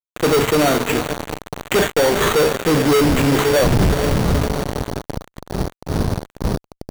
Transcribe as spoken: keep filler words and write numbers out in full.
personaggio che forse è di origine storica.